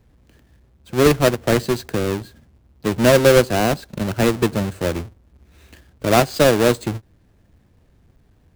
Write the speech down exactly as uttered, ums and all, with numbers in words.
It's really hard to price this because there's no lowest ask and the highest bid's only forty. The last sale was two